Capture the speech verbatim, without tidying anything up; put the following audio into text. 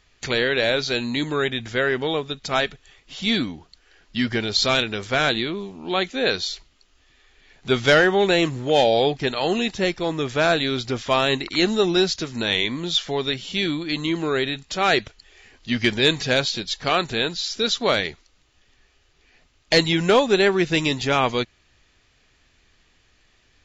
declared as an enumerated variable of the type hue. You can assign it a value like this. The variable named wall can only take on the values defined in the list of names for the hue enumerated type. You can then test its contents this way. And you know that everything in Java